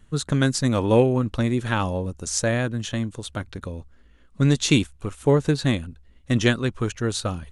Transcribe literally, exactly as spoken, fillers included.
was commencing a low and plaintive howl at the sad and shameful spectacle, when the chief put forth his hand and gently pushed her aside.